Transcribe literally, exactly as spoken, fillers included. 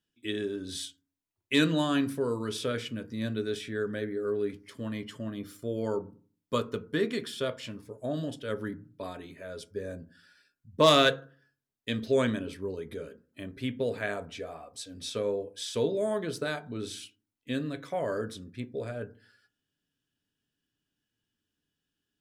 is in line for a recession at the end of this year, maybe early twenty twenty-four. But the big exception for almost everybody has been, but employment is really good and people have jobs. And so, so long as that was in the cards and people had